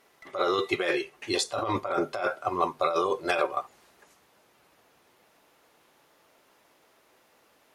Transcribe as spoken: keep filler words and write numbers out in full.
L'emperador Tiberi i estava emparentat amb l'emperador Nerva.